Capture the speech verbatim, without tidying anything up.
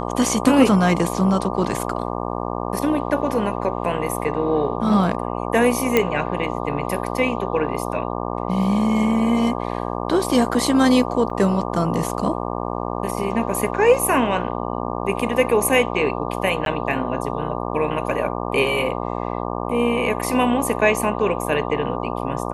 私行ったことないです。どんなとこですか？私も行ったことなかったんですけど、はい、本当に大自然にあふれててめちゃくちゃいいところでした。へえ。どうして屋久島に行こうって思ったんですか？私なんか世界遺産はできるだけ抑えておきたいなみたいなのが自分の心の中であって、で屋久島も世界遺産登録されてるので行きました。